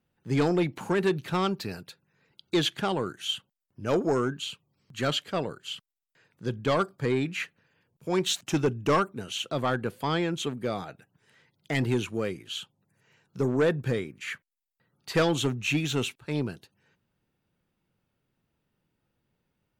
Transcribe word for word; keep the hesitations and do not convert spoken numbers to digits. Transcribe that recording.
The only printed content is colors. No words, just colors. The dark page points to the darkness of our defiance of God and His ways. The red page tells of Jesus' payment